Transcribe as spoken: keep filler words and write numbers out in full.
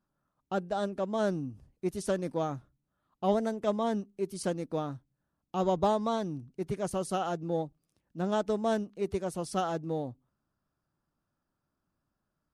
Addaan ka man, iti sanikwa. Awanan ka man, iti sanikwa. Ababa man, iti kasasaad mo. Nangato man, iti kasasaad mo.